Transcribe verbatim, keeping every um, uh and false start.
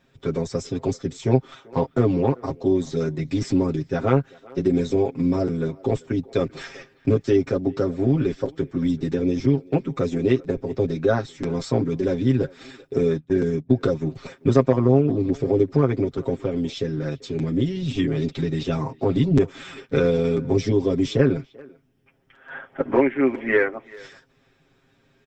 dans sa circonscription en un mois à cause des glissements du terrain et des maisons mal construites. Notez qu'à Bukavu, les fortes pluies des derniers jours ont occasionné d'importants dégâts sur l'ensemble de la ville euh, de Bukavu. Nous en parlons ou nous ferons le point avec notre confrère Michel Tirmouami. J'imagine qu'il est déjà en ligne. Euh, bonjour Michel. Bonjour Pierre.